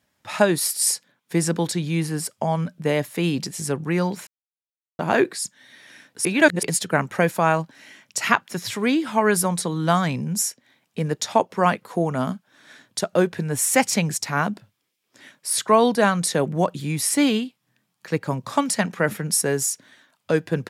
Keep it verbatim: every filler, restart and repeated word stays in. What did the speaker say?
posts visible to users on their feed. This is a real th- hoax. So you look at the Instagram profile, tap the three horizontal lines in the top right corner to open the Settings tab, scroll down to What You See, click on Content Preferences, open